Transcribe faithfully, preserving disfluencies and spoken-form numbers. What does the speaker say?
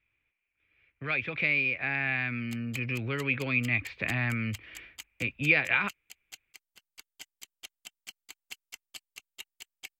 Right, okay, um, where are we going next? Um, yeah, uh,